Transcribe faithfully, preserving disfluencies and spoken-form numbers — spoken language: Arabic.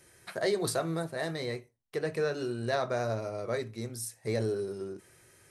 في اي مسمى فاهم، هي كده كده اللعبه رايت جيمز هي